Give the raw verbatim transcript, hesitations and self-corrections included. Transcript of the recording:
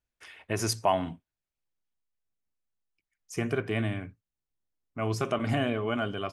Es Spawn. Sí entretiene. Me gusta también, bueno, el de las